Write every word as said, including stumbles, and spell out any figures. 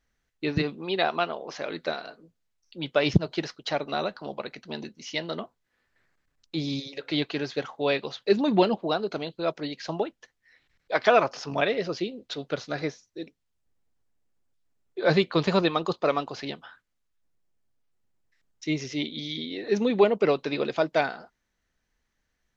Y es de, mira, mano, o sea, ahorita mi país no quiere escuchar nada como para que tú me andes diciendo, ¿no? Y lo que yo quiero es ver juegos. Es muy bueno jugando, también juega Project Zomboid. A cada rato se muere, eso sí, su personaje es, eh, así, Consejos de Mancos para Mancos se llama. Sí, sí, sí, y es muy bueno, pero te digo, le falta,